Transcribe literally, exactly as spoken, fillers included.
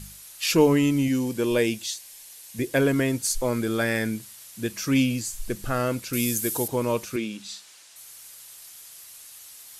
showing you the lakes, the elements on the land, the trees, the palm trees, the coconut trees.